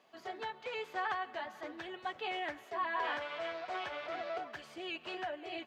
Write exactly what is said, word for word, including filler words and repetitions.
Senyap di saga senyil makiran sa kisi kiloli